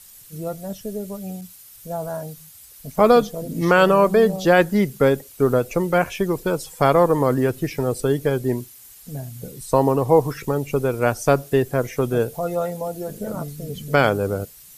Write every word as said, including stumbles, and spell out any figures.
زیاد نشده با این روند؟ حالا منابع جدید باید دولت، چون بخشی گفته از فرار مالیاتی شناسایی کردیم، بله. سامانه ها هوشمند شده، رصد بهتر شده، پایه‌های مالیاتی هم افزایش پیدا. بله بله